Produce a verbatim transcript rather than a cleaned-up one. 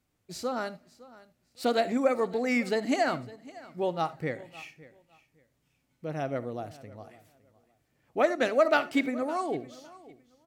Son, so that whoever believes in him will not perish, but have everlasting life. Wait a minute, what about keeping the rules?